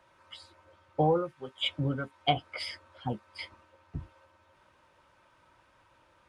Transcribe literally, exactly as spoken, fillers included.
all of which were of X height.